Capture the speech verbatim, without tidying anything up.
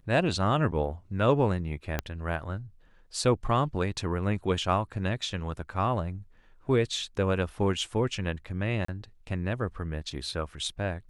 "That is honorable, noble in you, Captain Rattlin, so promptly to relinquish all connection with a calling, which, though it affords fortune and command, can never permit you self-respect."